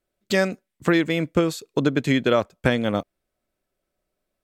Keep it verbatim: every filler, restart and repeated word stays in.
flyr vi Impus och det betyder att pengarna